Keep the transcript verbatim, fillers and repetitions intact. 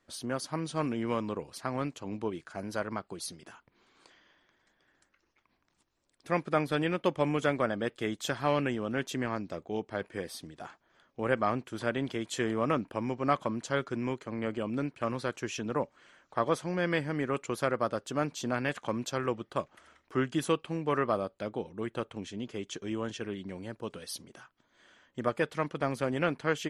쓰며 삼선 의원으로 상원 정보위 간사를 맡고 있습니다. 트럼프 당선인은 또 법무장관의 맷 게이츠 하원 의원을 지명한다고 발표했습니다. 올해 마흔두 살인 게이츠 의원은 법무부나 검찰 근무 경력이 없는 변호사 출신으로 과거 성매매 혐의로 조사를 받았지만 지난해 검찰로부터 불기소 통보를 받았다고 로이터 통신이 게이츠 의원실을 인용해 보도했습니다. 이 밖에 트럼프 당선인은 털시